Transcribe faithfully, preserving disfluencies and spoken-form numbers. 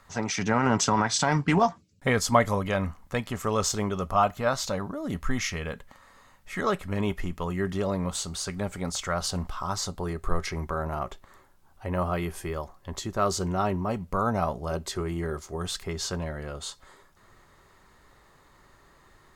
Thanks for doing. Until next time, be well. Hey, it's Michael again. Thank you for listening to the podcast. I really appreciate it. If you're like many people, you're dealing with some significant stress and possibly approaching burnout. I know how you feel. In two thousand nine, my burnout led to a year of worst-case scenarios.